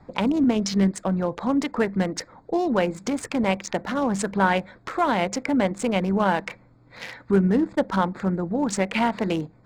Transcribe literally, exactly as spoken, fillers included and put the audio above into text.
Any maintenance on your pond equipment, always disconnect the power supply prior to commencing any work. Remove the pump from the water carefully.